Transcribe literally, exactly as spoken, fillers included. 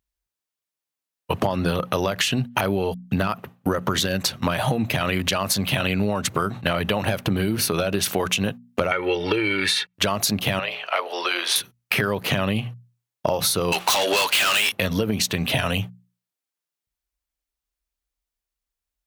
Upon the election, I will not represent my home county of Johnson County and Warrensburg. Now, I don't have to move, so that is fortunate, but I will lose Johnson County. I will lose Carroll County, also Caldwell County and Livingston County.